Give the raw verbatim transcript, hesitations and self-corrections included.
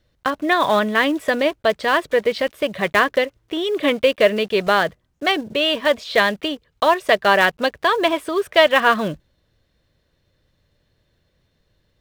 अपना ऑनलाइन समय पचास प्रतिशत से घटाकर तीन घंटे करने के बाद मैं बेहद शांति और सकारात्मकता महसूस कर रहा हूँ।